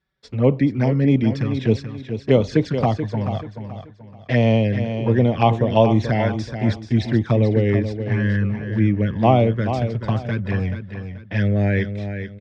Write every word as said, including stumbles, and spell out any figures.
No, de not many details. Just, yo, six o'clock is going up, and we're gonna offer all these hats, these these three colorways, and we went live at six o'clock that day, and like.